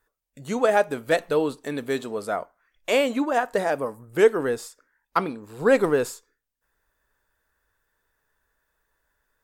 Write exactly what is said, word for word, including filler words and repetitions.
you would have to vet those individuals out. And you would have to have a vigorous, I mean rigorous